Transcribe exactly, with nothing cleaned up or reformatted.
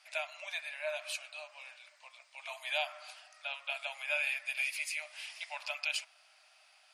Está muy deteriorada, sobre todo por, el, por, por la humedad, la, la, la humedad de, del edificio, y por tanto es